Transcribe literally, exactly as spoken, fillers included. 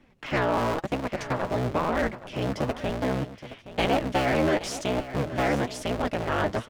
how I think like a traveling bard came to the kingdom, and it very much seemed very much seemed like a nod to